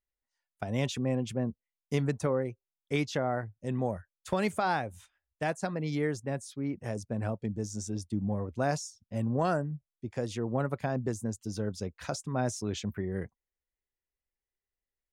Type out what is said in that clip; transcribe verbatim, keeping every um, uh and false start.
financial management, inventory, H R, and more. twenty-five. That's how many years NetSuite has been helping businesses do more with less. And one, because your one-of-a-kind business deserves a customized solution for your